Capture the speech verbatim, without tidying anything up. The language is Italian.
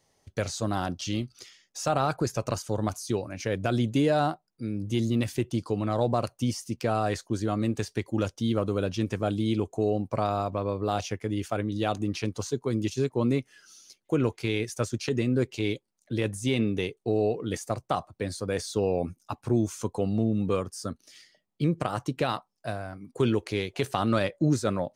personaggi sarà questa trasformazione, cioè dall'idea degli N F T come una roba artistica esclusivamente speculativa dove la gente va lì, lo compra, bla bla bla, cerca di fare miliardi in cento secondi, in dieci secondi. Quello che sta succedendo è che le aziende o le start-up, penso adesso a Proof con Moonbirds, in pratica eh, quello che, che fanno è usano